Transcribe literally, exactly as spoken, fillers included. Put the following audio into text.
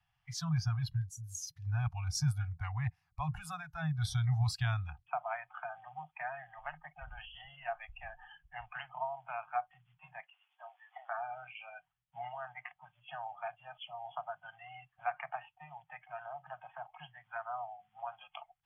Section des services multidisciplinaires pour le C I S de l'Outaouais parle plus en détail de ce nouveau scan. Ça va être un nouveau scan, une nouvelle technologie avec une plus grande rapidité d'acquisition des images, moins d'exposition aux radiations. Ça va donner la capacité aux technologues là, de faire plus d'examens en moins de temps.